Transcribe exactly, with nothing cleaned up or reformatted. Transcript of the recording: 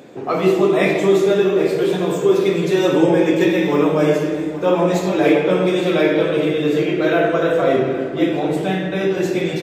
अब इसको नेक्स्ट जो इसका जो एक्सप्रेशन है उसको इसके नीचे रो में लिखेंगे कॉलम वाइज, तब हम इसको लाइक टर्म के नीचे लाइक टर्म लिखेंगे। जैसे कि पहला नंबर है फाइव, ये कांस्टेंट है तो इसके नीचे